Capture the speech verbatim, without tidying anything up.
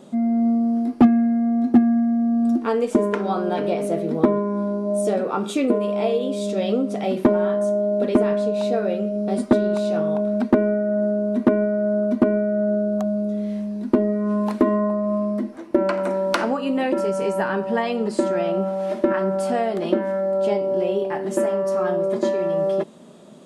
And this is the one that gets everyone. So I'm tuning the A string to A flat, but it's actually showing as G sharp. And what you notice is that I'm playing the string and turning gently at the same time with the tuning key.